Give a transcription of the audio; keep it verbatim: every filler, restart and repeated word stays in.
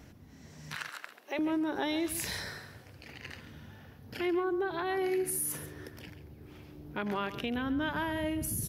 I'm on the ice. I'm on the ice. I'm walking on the ice.